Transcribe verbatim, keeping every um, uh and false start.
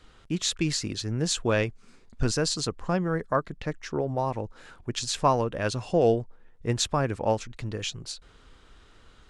Each species, in this way, possesses a primary architectural model which is followed as a whole, in spite of altered conditions.